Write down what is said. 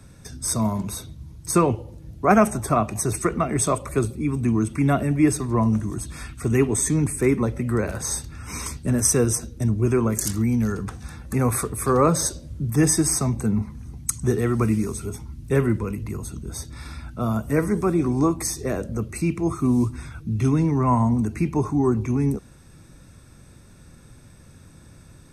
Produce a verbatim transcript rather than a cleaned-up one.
Psalms. So right off the top, it says, fret not yourself because of evildoers. Be not envious of wrongdoers, for they will soon fade like the grass. And it says, and wither like the green herb. You know, for, for us, this is something that everybody deals with. Everybody deals with this. Uh, everybody looks at the people who doing wrong, the people who are doing